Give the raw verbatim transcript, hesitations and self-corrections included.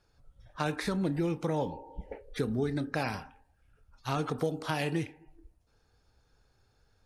ហើយខ្ញុំមិនយល់ព្រមជាមួយនឹងការហើយកពងផែនេះ